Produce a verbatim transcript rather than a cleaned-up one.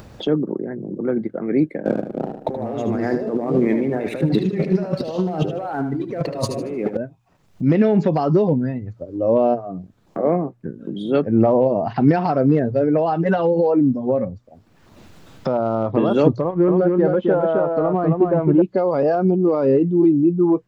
شجره يعني بقول لك دي في امريكا قوة اه عظمى يعني بالظبط، طبعا، اه ومين فدول هيفتش. كده كده هم تبع امريكا كعصبيه، فاهم؟ منهم في بعضهم يعني، فاللي هو اه بالظبط. اللي هو حميها حراميها، فاهم؟ اللي هو عاملها هو هو اللي مدورها. ف... فبس بالظبط. طالما بيقول لك يا باشا، طالما هيفيد امريكا وهيعمل وهيعيد ويزيد و...